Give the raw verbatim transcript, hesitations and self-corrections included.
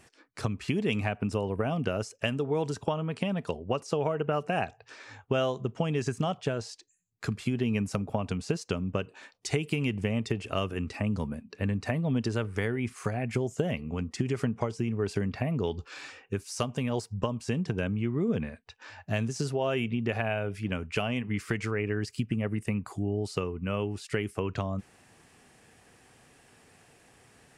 computing happens all around us, and the world is quantum mechanical. What's so hard about that? Well, the point is, it's not just computing in some quantum system, but taking advantage of entanglement. And entanglement is a very fragile thing. When two different parts of the universe are entangled, if something else bumps into them, you ruin it. And this is why you need to have, you know, giant refrigerators keeping everything cool, so no stray photons.